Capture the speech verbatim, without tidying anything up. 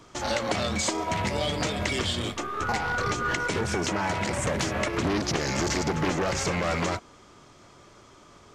And a lot of medication. Hi, this is Mike the Sex Weekend. This is the big Rasta man, man.